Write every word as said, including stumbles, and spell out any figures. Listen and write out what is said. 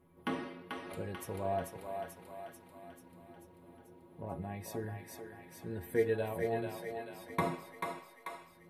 but it's a lot, a lot, a lot, a lot nicer than the faded out ones.